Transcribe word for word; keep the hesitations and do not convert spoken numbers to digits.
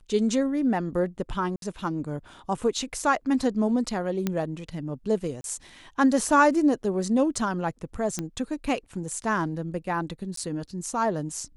Ginger remembered the pangs of hunger, of which excitement had momentarily rendered him oblivious, and deciding that there was no time like the present, took a cake from the stand and began to consume it in silence.